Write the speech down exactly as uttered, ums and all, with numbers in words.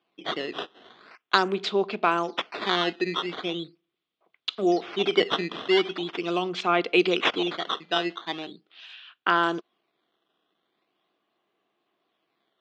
and we talk about how booze eating or idiot food disordered eating alongside A D H D is actually very common. And